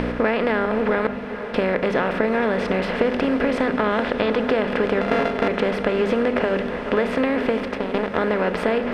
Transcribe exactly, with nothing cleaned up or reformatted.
Right now, Roma Care is offering our listeners fifteen percent off and a gift with your purchase by using the code listener fifteen on their website